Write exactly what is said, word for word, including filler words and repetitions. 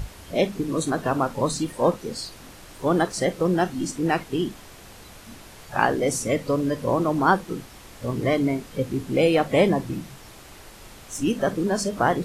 έτοιμος να καμακώσει φώκες, φώναξε τον να βγει στην ακτή. Κάλεσέ τον με το όνομά του, τον λένε επιπλέει απέναντι. Ζήτα του να σε πάρει